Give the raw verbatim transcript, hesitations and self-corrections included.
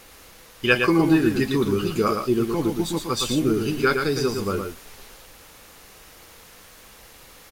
Il a commandé le ghetto de Riga et le camp de concentration de Riga-Kaiserswald.